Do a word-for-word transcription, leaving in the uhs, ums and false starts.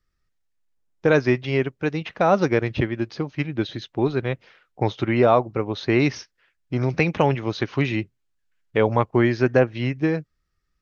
Trazer dinheiro para dentro de casa, garantir a vida do seu filho e da sua esposa, né? Construir algo para vocês e não tem para onde você fugir. É uma coisa da vida